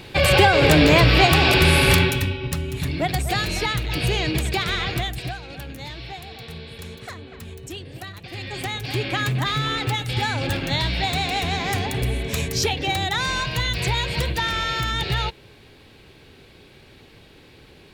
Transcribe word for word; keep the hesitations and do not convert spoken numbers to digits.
Let's go to Memphis, where the sun shines in the sky. Let's go to Memphis, deep fried pickles and pecan pie. Let's go to Memphis, shake it off and testify.